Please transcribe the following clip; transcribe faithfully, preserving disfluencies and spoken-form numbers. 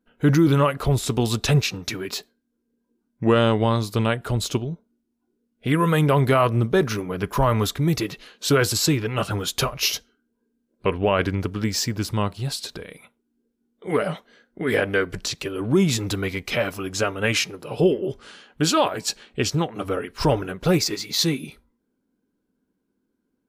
who drew the Night Constable's attention to it." "Where was the Night Constable?" "He remained on guard in the bedroom where the crime was committed, so as to see that nothing was touched." "But why didn't the police see this mark yesterday?" "Well, we had no particular reason to make a careful examination of the hall. Besides, it's not in a very prominent place, as you see."